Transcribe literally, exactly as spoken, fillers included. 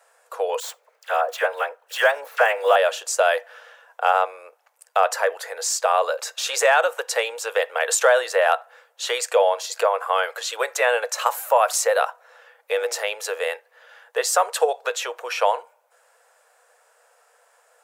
court, uh, Jiang, Lang, Jiang Fang Lei, I should say, um, uh, table tennis starlet. She's out of the teams event, mate. Australia's out. She's gone. She's going home because she went down in a tough five-setter in the teams event. There's some talk that she'll push on.